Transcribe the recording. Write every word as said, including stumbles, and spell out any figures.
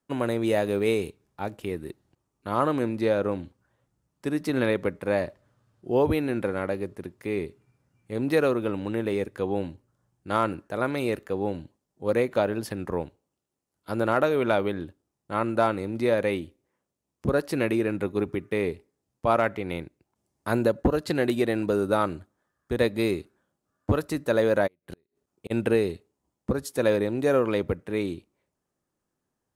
மனைவியாகவே ஆக்கியது. நானும் எம்ஜிஆரும் திருச்சியில் நடைபெற்ற ஓவியன் என்ற நாடகத்திற்கு எம்ஜிஆர் அவர்கள் முன்னிலை ஏற்கவும் நான் தலைமை ஏற்கவும் ஒரே காரில் சென்றோம். அந்த நாடக விழாவில் நான் தான் எம்ஜிஆரை புரட்சி நடிகர் என்று குறிப்பிட்டு பாராட்டினேன். அந்த புரட்சி நடிகர் என்பதுதான் பிறகு புரட்சி தலைவராயிற்று என்று புரட்சி தலைவர் எம்ஜிஆர் அவர்களை பற்றி